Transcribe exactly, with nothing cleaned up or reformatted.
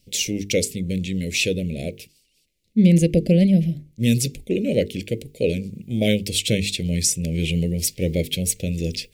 Współuczestnik będzie miał siedem lat. Międzypokoleniowa. Międzypokoleniowa, kilka pokoleń. Mają to szczęście moi synowie, że mogą z prababcią spędzać